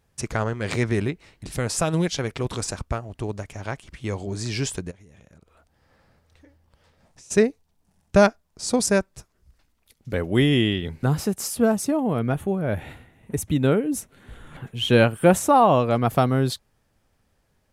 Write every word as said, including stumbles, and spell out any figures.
C'est quand même révélé. Il fait un sandwich avec l'autre serpent autour d'Akarak, et puis il y a Rosie juste derrière elle. Okay. C'est ta saucette. Ben oui. Dans cette situation, euh, ma foi, euh, éspineuse, je ressors euh, ma fameuse